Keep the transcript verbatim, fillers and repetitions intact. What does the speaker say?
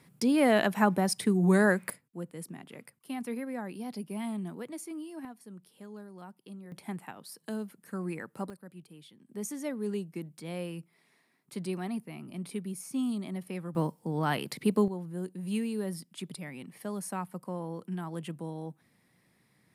idea of how best to work with this magic. Cancer, here we are yet again, witnessing you have some killer luck in your tenth house of career, public reputation. This is a really good day to do anything and to be seen in a favorable light. People will view you as Jupiterian, philosophical, knowledgeable,